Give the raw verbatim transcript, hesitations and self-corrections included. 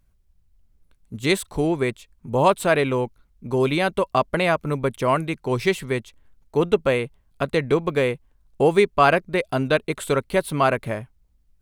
ਜਿਸ ਖੂਹ ਵਿੱਚ ਬਹੁਤ ਸਾਰੇ ਲੋਕ ਗੋਲੀਆਂ ਤੋਂ ਆਪਣੇ ਆਪ ਨੂੰ ਬਚਾਉਣ ਦੀ ਕੋਸ਼ਿਸ਼ ਵਿੱਚ ਕੁੱਦ ਪਏ ਅਤੇ ਡੁੱਬ ਗਏ, ਉਹ ਵੀ ਪਾਰਕ ਦੇ ਅੰਦਰ ਇੱਕ ਸੁਰੱਖਿਅਤ ਸਮਾਰਕ ਹੈ।